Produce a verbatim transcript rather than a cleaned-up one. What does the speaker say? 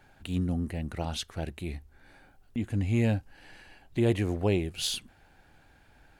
Ginungen Graskvergi. You can hear the edge of waves.